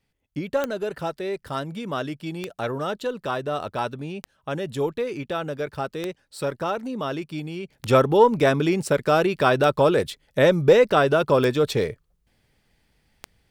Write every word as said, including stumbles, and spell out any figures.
ઈટાનગર ખાતે ખાનગી માલિકીની અરુણાચલ કાયદા અકાદમી અને જોટે ઈટાનગર ખાતે સરકારની માલિકીની જર્બોમ ગેમલિન સરકારી કાયદા કોલેજ એમ બે કાયદા કોલેજો છે.